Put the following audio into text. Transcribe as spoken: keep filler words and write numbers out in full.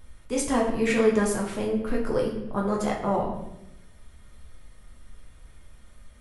This type usually does something quickly or not at all.